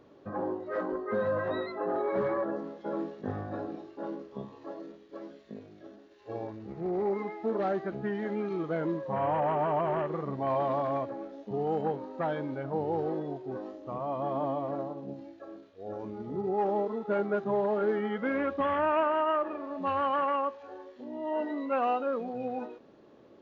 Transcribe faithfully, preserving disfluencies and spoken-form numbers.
On purppuraiset pilven parmaat, tuostaen ne houkuttaa. On nuoruutemme toiveet armaat, onnea ne uskoo.